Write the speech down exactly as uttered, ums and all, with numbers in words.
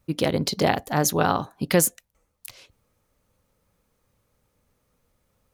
you get into debt as well, because